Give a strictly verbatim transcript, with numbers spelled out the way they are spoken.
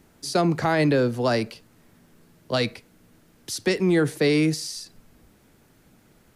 some kind of like, like spit in your face,